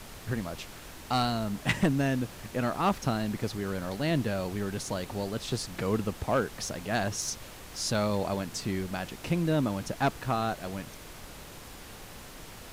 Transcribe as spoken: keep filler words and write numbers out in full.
pretty much. Um, and then in our off time, because we were in Orlando, we were just like, well, let's just go to the parks, I guess. So I went to Magic Kingdom, I went to Epcot, I went